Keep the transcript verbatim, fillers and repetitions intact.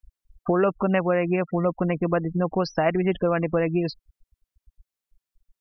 Follow up करने पड़ेगी। Follow up करने के बाद इन लोग को साइट विजिट करवानी पड़ेगी।